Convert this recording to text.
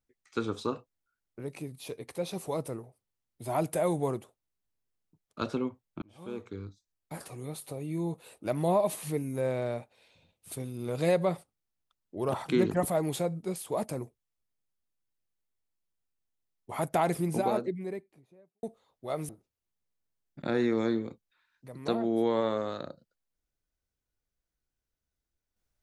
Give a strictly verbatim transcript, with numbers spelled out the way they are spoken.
اكتشف صح؟ ريكي تش- اكتشف وقتله. زعلت قوي برضه. قتله؟ أنا مش اه، فاكر. قتله يا اسطى، ايوه لما وقف في ال- في الغابة، وراح احكي ريك لي. رفع المسدس وقتله. وحتى عارف مين زعل؟ وبعد. ابن ريك شافه وقام زعل. ايوه ايوه. طب جمعت. و